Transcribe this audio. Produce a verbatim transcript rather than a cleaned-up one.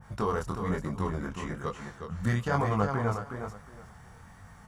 dove resto qui nei dintorni del circo. Vi richiamo non appena